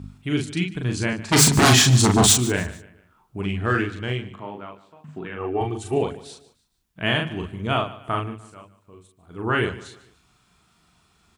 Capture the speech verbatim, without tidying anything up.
He was deep in his anticipations of the Sudan when he heard his name called out softly in a woman's voice, and, looking up, found himself close by the rails.